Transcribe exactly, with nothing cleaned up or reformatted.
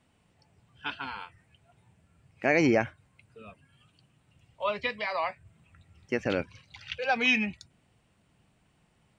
Cái cái gì vậy? Được. Ôi chết mẹ rồi. Chết sao được? Đây là min.